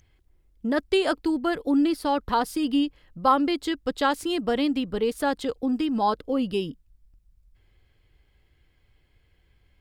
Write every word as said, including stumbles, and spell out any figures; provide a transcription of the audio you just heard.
नत्ती अक्तूबर उन्नी सौ ठासी गी बाम्बे च पचासियें ब'रें दी बरेसा च उं'दी मौत होई गेई।